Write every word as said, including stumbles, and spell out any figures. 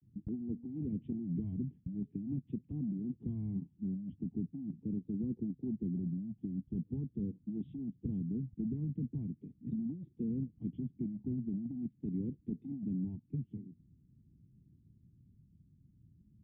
Înlocuirea acelui gard este inacceptabil ca niște copii care se joacă în curtea grădiniței să poată ieși în stradă. Pe de altă parte, există acest pericol venind din exterior pe timp de noapte sau